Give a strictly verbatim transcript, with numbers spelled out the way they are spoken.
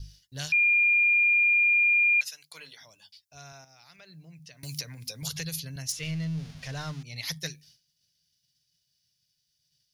لا مثلا كل اللي حوله. آه عمل ممتع ممتع ممتع مختلف لأنه سينن وكلام يعني حتى